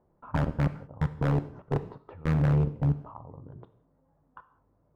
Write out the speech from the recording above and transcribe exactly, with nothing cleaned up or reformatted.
However, the hope is fit to remain in Parliament.